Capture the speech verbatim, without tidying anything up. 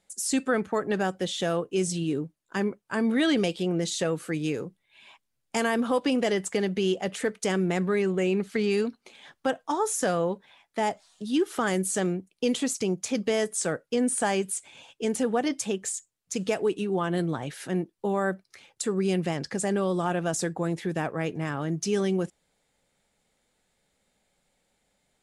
super important about the show is you. I'm I'm really making this show for you. And I'm hoping that it's going to be a trip down memory lane for you, but also that you find some interesting tidbits or insights into what it takes to get what you want in life and or to reinvent. Because I know a lot of us are going through that right now and dealing with